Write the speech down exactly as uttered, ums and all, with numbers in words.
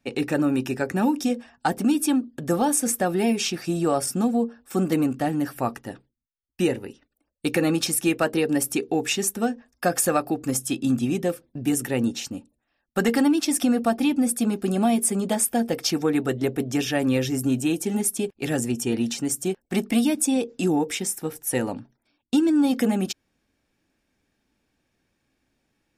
экономики как науки отметим два составляющих ее основу фундаментальных факта. Первый. Экономические потребности общества, как совокупности индивидов, безграничны. Под экономическими потребностями понимается недостаток чего-либо для поддержания жизнедеятельности и развития личности, предприятия и общества в целом. Именно экономические